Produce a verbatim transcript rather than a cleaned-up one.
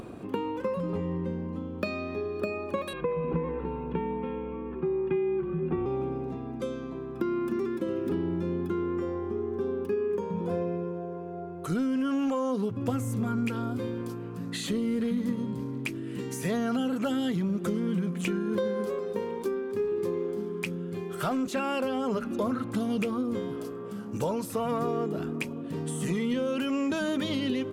Күнүм болуп басманда шерин, сен ар дайым күлүп жүр. Канча аралык ортодо болсо да сүйөрүмдү билип